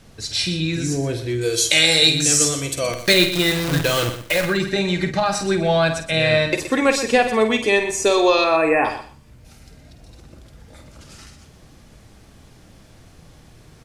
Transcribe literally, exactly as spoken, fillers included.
There's cheese. You always do this. Eggs. You never let me talk. Bacon. I'm done. Everything you could possibly want, and... It's pretty much the cap for my weekend, so, uh, yeah.